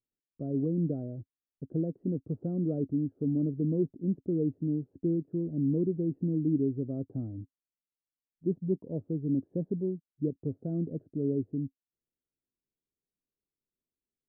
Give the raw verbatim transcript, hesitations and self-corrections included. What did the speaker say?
by Wayne Dyer, a collection of profound writings from one of the most inspirational, spiritual, and motivational leaders of our time. This book offers an accessible yet profound exploration